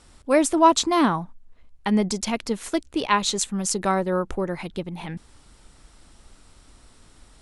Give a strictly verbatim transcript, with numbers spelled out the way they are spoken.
"Where's the watch now?" And the detective flicked the ashes from a cigar the reporter had given him.